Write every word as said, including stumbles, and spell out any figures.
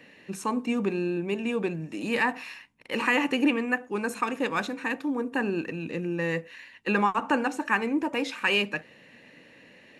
بالسنتي وبالملي وبالدقيقة. الحياة هتجري منك، والناس حواليك هيبقوا عايشين حياتهم، وانت ال- ال- ال- اللي معطل نفسك عن ان انت تعيش حياتك.